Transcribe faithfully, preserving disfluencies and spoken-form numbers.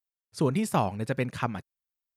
ส่วนที่สองเนี่ยจะเป็นคำ